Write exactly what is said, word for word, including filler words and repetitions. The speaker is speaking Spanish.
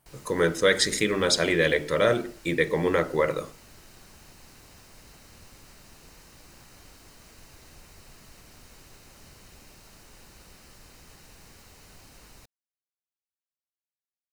Comenzó a exigir una salida electoral y de común acuerdo.